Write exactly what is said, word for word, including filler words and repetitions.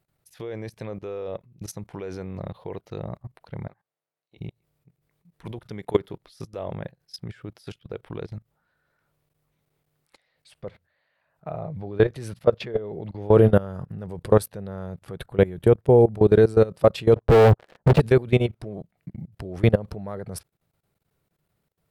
това е наистина да, да съм полезен на хората покрай мен. И продукта ми, който създаваме с Мишовете, също да е полезен. Супер. А, благодаря ти за това, че отговори на, на въпросите на твоите колеги от Yotpo. Благодаря за това, че Yotpo вече две години и по, половина помагат на